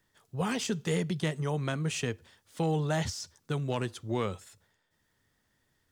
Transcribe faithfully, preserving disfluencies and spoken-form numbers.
Why should they be getting your membership for less than what it's worth?